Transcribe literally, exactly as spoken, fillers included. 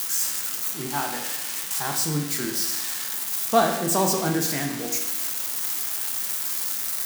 We have it. Absolute truth. But it's also understandable truth.